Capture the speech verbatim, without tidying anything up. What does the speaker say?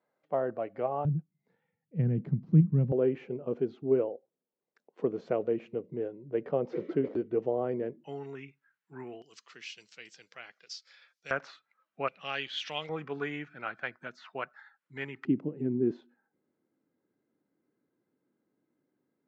inspired by God, and a complete revelation of his will for the salvation of men. They constitute the divine and only rule of Christian faith and practice. That's what I strongly believe, and I think that's what many people in this